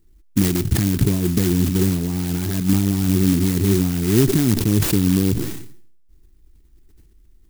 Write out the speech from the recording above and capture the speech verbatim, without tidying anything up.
maybe ten or twelve big ones, but in a line. I had my line with him and he had his line. We were kind of close to him. We'll,